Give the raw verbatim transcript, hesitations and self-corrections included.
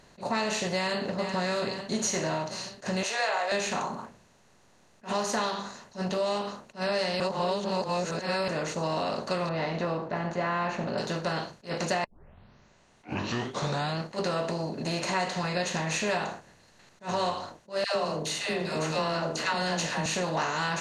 花的时间和朋友一起的肯定是越来越少嘛。然后像很多朋友也有朋友跟我说，或者说各种原因就搬家什么的，就搬也不在，可能不得不离开同一个城市。然后我也有去，比如说他们的城市玩啊，